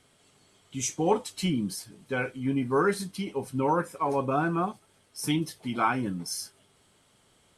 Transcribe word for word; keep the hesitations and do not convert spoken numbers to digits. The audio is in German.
Die Sportteams der University of North Alabama sind die Lions.